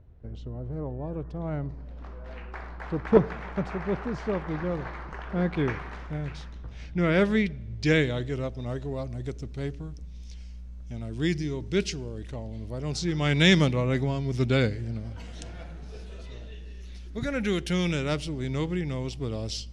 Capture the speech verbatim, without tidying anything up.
So I've had a lot of time to put, to put this stuff together. Thank you. Thanks. You know, every day I get up and I go out and I get the paper and I read the obituary column. If I don't see my name on it, I go on with the day, you know. So, we're going to do a tune that absolutely nobody knows but us.